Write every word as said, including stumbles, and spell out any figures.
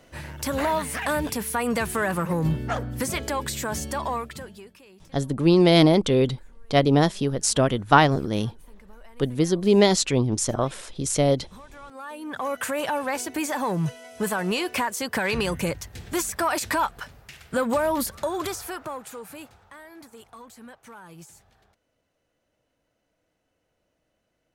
to love and to find their forever home. Visit dogs trust dot org dot U K. As the green man entered, Daddy Matthew had started violently, but visibly mastering himself, he said, "Order online or create our recipes at home with our new Katsu Curry Meal Kit. The Scottish Cup, the world's oldest football trophy and the ultimate prize."